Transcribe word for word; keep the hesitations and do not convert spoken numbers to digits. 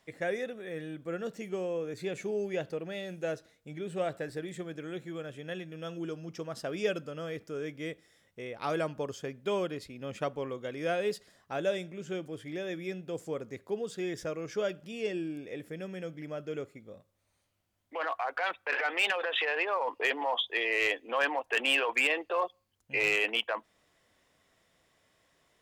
Javier, el pronóstico decía lluvias, tormentas, incluso hasta el Servicio Meteorológico Nacional en un ángulo mucho más abierto, ¿no? Esto de que eh, hablan por sectores y no ya por localidades. Hablaba incluso de posibilidad de vientos fuertes. ¿Cómo se desarrolló aquí el, el fenómeno climatológico? Bueno, acá en Pergamino, gracias a Dios, hemos eh, no hemos tenido vientos, eh, ni tampoco